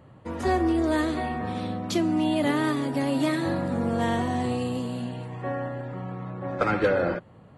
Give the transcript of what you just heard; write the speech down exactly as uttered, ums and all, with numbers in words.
Ternilai demi raga yang lain. Tenaga